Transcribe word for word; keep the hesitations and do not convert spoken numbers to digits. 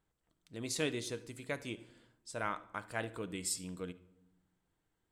L'emissione dei certificati sarà a carico dei singoli